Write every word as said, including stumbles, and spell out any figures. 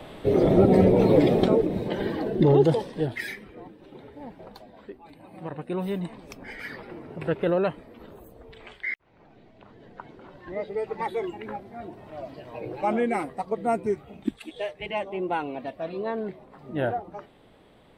Bunda, ya. Berapa kilo ya nih? Berapa kilo lah? Ya, sudah termasuk. Kanina, takut nanti. Kita tidak timbang, ada taringan. Ya.